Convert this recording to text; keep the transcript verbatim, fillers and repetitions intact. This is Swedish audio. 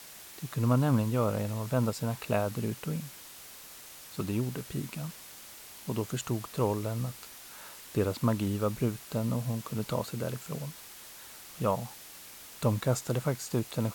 Det kunde man nämligen göra genom att vända sina kläder ut och in. Så det gjorde pigan. Och då förstod trollen att deras magi var bruten och hon kunde ta sig därifrån. Ja, de kastade faktiskt ut henne